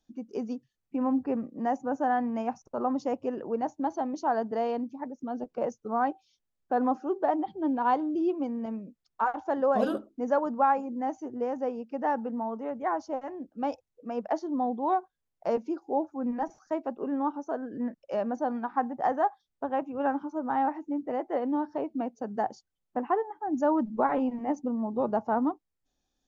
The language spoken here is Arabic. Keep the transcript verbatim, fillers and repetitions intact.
تتأذي، في ممكن ناس مثلا يحصل لها مشاكل، وناس مثلا مش على درايه ان في حاجه اسمها ذكاء اصطناعي. فالمفروض بقى ان احنا نعلي من، عارفه اللي هو ايه، برضه نزود وعي الناس اللي هي زي كده بالمواضيع دي، عشان ما ما يبقاش الموضوع آه، فيه خوف، والناس خايفه تقول ان هو حصل آه، مثلا حد اتأذى فخايف يقول انا حصل معايا واحد اتنين تلاته، لان هو خايف ما يتصدقش. فالحل ان احنا نزود وعي الناس بالموضوع ده، فاهمه؟